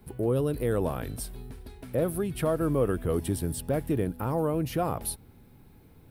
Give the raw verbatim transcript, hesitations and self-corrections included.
oil and airlines. Every charter motor coach is inspected in our own shops.